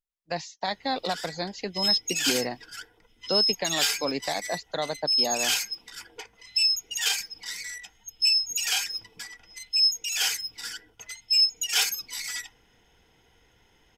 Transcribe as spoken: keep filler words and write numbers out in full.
Destaca la presència d'una espitllera, tot i que en l'actualitat es troba tapiada.